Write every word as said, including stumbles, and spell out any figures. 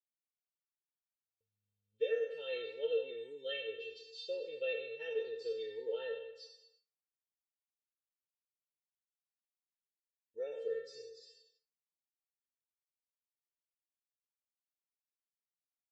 Barakai is one of Yuru languages, spoken by inhabitants of Yuru Islands. References